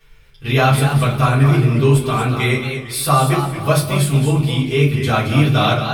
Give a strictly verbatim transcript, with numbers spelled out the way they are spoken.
ریاست برطانوی ہندوستان کے سابق وسطی صوبوں کی ایک جاگیردار